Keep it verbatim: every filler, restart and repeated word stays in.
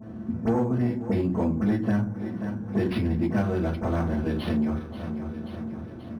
pobre e incompleta del significado de las palabras del Señor.